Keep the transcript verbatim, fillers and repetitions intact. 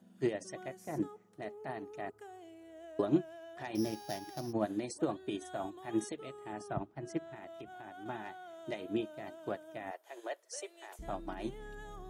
เพื่อสกัดกั้นและต้านการหลวงภายในแขวงขมวนในช่วงปี สองพันสิบเอ็ด ถึง สองพันสิบห้า ที่ผ่านมาได้มีการกวดกาทั้งหมดสิบห้าเป้าหมาย